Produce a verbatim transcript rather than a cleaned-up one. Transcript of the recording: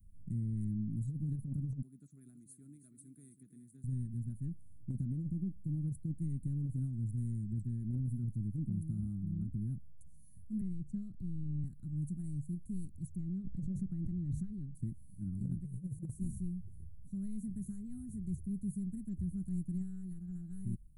Eh, no sé si podrías contarnos un poquito sobre la misión y la visión que, que tenéis desde, desde A G E P y también un poco cómo ves tú que, que ha evolucionado desde, desde mil novecientos ochenta y cinco hasta mm. la actualidad. Hombre, de hecho, eh, aprovecho para decir que este año es nuestro cuarenta aniversario. Sí, enhorabuena. Eh, sí, sí. Jóvenes empresarios de espíritu siempre, pero tenemos una trayectoria larga, larga. Sí.